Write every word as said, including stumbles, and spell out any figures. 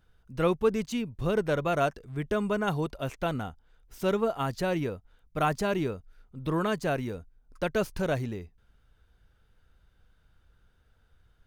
द्रौपदीची भर दरबारात विटंबना होत असताना सर्व आचार्य, प्राचार्य, द्रोणाचार्य तटस्थ राहिले.